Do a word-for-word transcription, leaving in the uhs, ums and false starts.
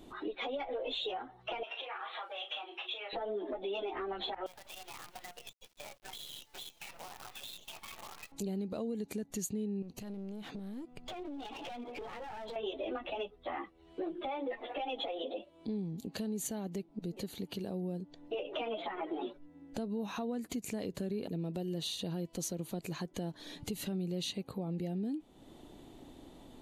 يتهيأ له اشياء، كان كثير عصبي، كان كثير ضل بده ياني اعمل شغله، بده ياني اعملها باستعداد، مش مش حوار، ما في شيء كان حوار. يعني باول ثلاث سنين كان منيح معك؟ كان منيح، كانت العلاقه جيده، ما كانت ممتازه بس كانت جيده. امم وكان يساعدك بطفلك الاول؟ كان يساعدني. طب وحاولتي تلاقي طريقه لما بلش هاي التصرفات لحتى تفهمي ليش هيك هو عم بيعمل؟